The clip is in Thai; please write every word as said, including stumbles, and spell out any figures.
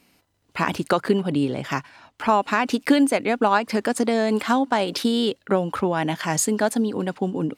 พระอาทิตย์ก็ขึ้นพอดีเลยค่ะพอพระอาทิตย์ขึ้นเสร็จเรียบร้อยเธอก็จะเดินเข้าไปที่โรงครัวนะคะซึ่งก็จะมีอุณหภูมิ